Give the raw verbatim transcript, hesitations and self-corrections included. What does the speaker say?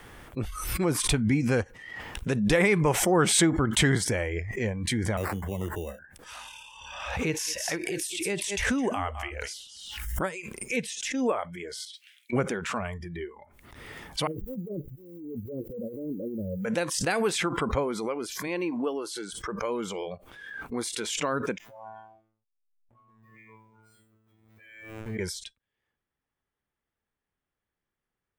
was to be the the day before Super Tuesday in two thousand twenty-four. It's it's it's, it's too obvious, right? It's too obvious what they're trying to do. So, but that's that was her proposal. That was Fannie Willis's proposal, was to start the biggest